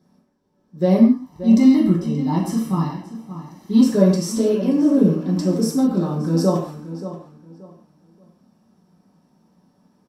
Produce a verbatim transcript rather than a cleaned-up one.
Then, he deliberately lights a fire. He's going to stay in the room until the smoke alarm goes off.